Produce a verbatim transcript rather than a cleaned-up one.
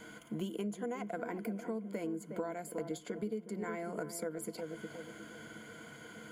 The Internet of Uncontrolled Things brought us a distributed denial of service attack.